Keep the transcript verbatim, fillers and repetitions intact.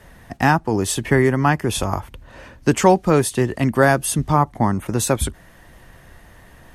Apple is superior to Microsoft. The troll posted and grabbed some popcorn for the subsequent